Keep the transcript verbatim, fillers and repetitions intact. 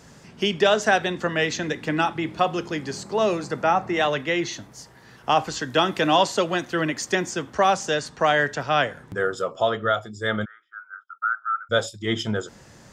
He does have information that cannot be publicly disclosed about the allegations. Officer Duncan also went through an extensive process prior to hire. There's a polygraph examination, there's a background investigation, there's a